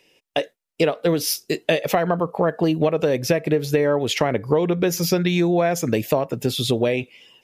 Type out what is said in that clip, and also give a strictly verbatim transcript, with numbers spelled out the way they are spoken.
I, you know, there was, if I remember correctly, one of the executives there was trying to grow the business in the U S, and they thought that this was a way